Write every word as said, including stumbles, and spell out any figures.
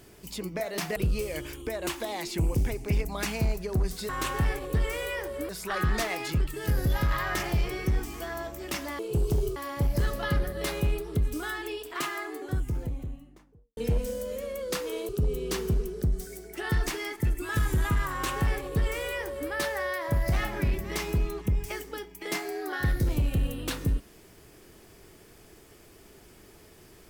Better than a year, better fashion. When paper hit my hand, yo, it's just it's like magic.